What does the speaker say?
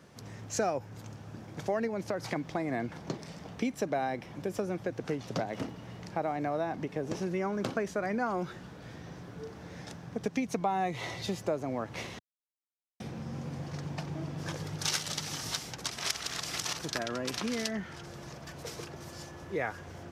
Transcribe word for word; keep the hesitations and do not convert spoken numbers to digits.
So, before anyone starts complaining, pizza bag, this doesn't fit the pizza bag. How do I know that? Because this is the only place that I know that the pizza bag just doesn't work. Put that right here. Yeah.